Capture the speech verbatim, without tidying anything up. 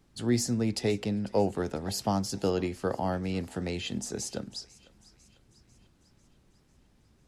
has recently taken over the responsibility for Army information systems.